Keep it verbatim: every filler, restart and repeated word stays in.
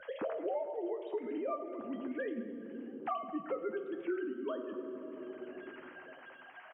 Also, what so many other ones we can name. Because of the security blanket.